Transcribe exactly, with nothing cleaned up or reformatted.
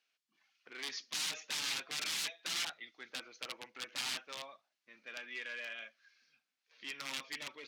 Risposta corretta, il quintetto è stato completato, niente da dire, fino, fino a questo